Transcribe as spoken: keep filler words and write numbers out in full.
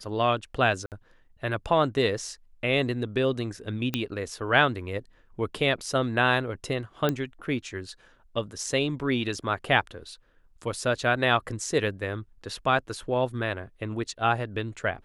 a large plaza, and upon this, and in the buildings immediately surrounding it, were camped some nine or ten hundred creatures of the same breed as my captors, for such I now considered them, despite the suave manner in which I had been trapped.